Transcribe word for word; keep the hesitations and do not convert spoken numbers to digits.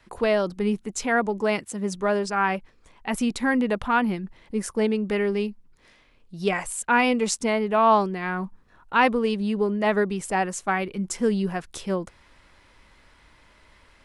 quailed beneath the terrible glance of his brother's eye as he turned it upon him, exclaiming bitterly, "Yes, I understand it all now. I believe you will never be satisfied until you have killed."